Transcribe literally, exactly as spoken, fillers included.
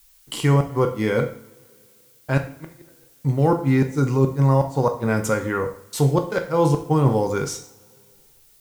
killing but yet, and Morbius is looking also like an anti-hero. So what the hell is the point of all this?